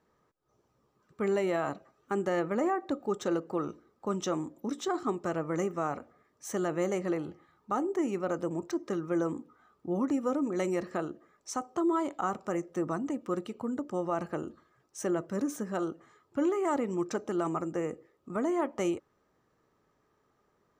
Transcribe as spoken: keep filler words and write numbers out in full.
பிள்ளையார் அந்த விளையாட்டு கூச்சலுக்குள் கொஞ்சம் உற்சாகம் பெற விளைவார். சில வேளைகளில் பந்து இவரது முற்றத்தில் விழும். ஓடி வரும் இளைஞர்கள் சத்தமாய் ஆர்ப்பரித்து பந்தை பொறுக்கி கொண்டு போவார்கள். சில பெருசுகள் பிள்ளையாரின் முற்றத்தில் அமர்ந்து விளையாட்டை